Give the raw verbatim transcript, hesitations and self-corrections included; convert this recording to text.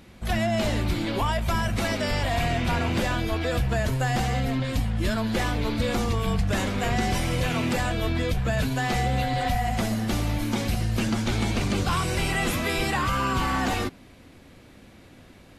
Che mi vuoi far credere, ma non piango più per te, io non piango più per te, io non piango più per te.